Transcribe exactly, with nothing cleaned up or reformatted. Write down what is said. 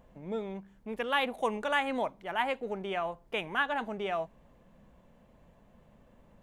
มึงมึงจะไล่ทุกคนมึงก็ไล่ให้หมดอย่าไล่ให้กูคนเดียวเก่งมากก็ทำคนเดียว